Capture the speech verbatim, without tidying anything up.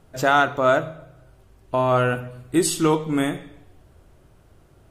चार पर, और इस श्लोक में